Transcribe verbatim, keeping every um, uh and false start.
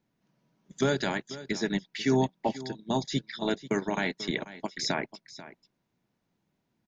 Verdite is an impure, often multi-colored variety of oxide.